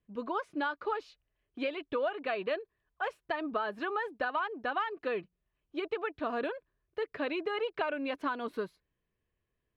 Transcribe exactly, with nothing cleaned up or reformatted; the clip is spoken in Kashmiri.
بہٕ گوس ناخۄش ییٚلہ ٹور گایڈن أسۍ تمہ بازرٕ منٛزٕ دوان دوان کٔڈۍ ییٚتہ بہٕ ٹھٔہرُن تہٕ خریدٲری کرُن یژھان اوسُس۔